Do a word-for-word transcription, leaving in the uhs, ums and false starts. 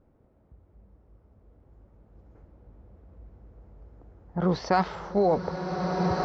русофоб